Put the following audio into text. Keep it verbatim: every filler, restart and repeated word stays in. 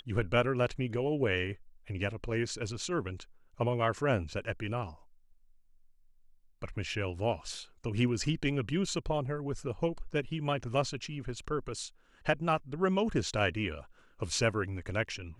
You had better let me go away and get a place as a servant among our friends at Epinal." But Michel Voss, though he was heaping abuse upon her with the hope that he might thus achieve his purpose, had not the remotest idea of severing the connection